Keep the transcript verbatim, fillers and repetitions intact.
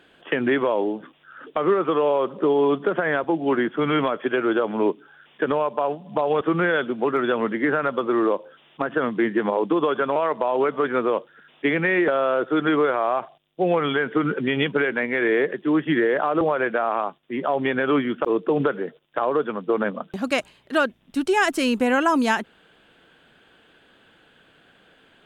ထင်သေးပါဘူး။ဘာဖြစ်လို့ဆိုတော့ဟိုသက်ဆိုင်ရာပုဂ္ဂိုလ်တွေဆွေးနွေးမှဖြစ်တဲ့အတွက်ကြောင့်မလို့ကျွန်တော်ကပါဝင်ဆွေးနွေးတဲ့လူမဟုတ်တဲ့ကြောင့်မလို့ဒီကိစ္စနဲ့ပတ်သက်လို့တော့မှတ်ချက်မပေးချင်ပါဘူး။သို့တော့ကျွန်တော်ကတော့ဘာဝဲပြောချင်ဆိုတော့ဒီကနေ့ဆွေးနွေးပွဲဟာပုံမှန်လင်းဆွေးအမြင်ချင်းပြည့်နိုင်ခဲ့တယ်အကျိုးရှိတယ်အားလုံးကလည်းဒါဟာဒီအောင်မြင်တယ်လို့ယူဆလို့သုံးသပ်တယ်ဒါတော့ကျွန်တော်ပြောနိုင်ပါတယ်ဟုတ်ကဲ့အဲ့တော့ဒုတိယအကြိမ်ဘယ်တော့လောက်များ